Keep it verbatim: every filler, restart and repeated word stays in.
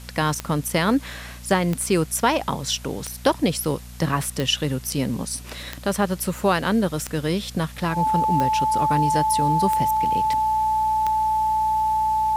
Erdgaskonzern seinen C O zwei Ausstoß doch nicht so drastisch reduzieren muss. Das hatte zuvor ein anderes Gericht nach Klagen von Umweltschutzorganisationen so festgelegt.